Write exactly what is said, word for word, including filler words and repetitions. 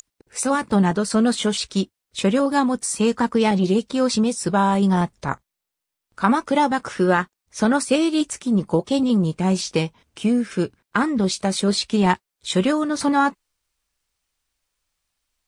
父祖跡などその書式、書料が持つ性格や履歴を示す場合があった。鎌倉幕府は、その成立期に御家人に対して、給付、安堵した書式や書料のその